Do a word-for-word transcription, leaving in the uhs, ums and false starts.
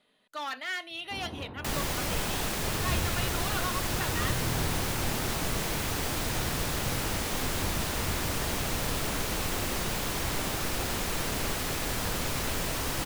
ก่อนหน้านี้ก็ยังเห็นทำตัวปกติใครจะไปรู้หรอว่าเขาเป็นแบบนั้น